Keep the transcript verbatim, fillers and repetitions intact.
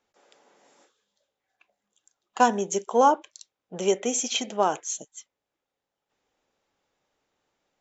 камеди клаб две тысячи двадцать